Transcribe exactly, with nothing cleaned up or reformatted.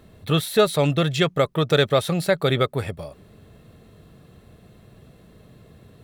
ଦୃଶ୍ୟ ସୌନ୍ଦର୍ଯ୍ୟ ପ୍ରକୃତରେ ପ୍ରଶଂସା କରିବାକୁ ହେବ ।